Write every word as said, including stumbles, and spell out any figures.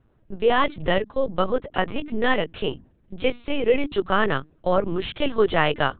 ब्याज दर को बहुत अधिक न रखें, जिससे ऋण चुकाना और मुश्किल हो जाएगा।